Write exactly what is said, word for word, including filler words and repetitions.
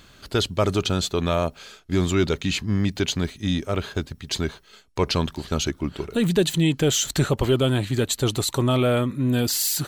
Też bardzo często nawiązuje do jakichś mitycznych i archetypicznych początków naszej kultury. No i widać w niej też, w tych opowiadaniach widać też doskonale